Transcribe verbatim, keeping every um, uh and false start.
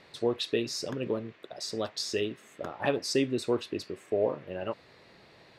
workspace. I'm going to go ahead and select save. Uh, I haven't saved this workspace before, and I don't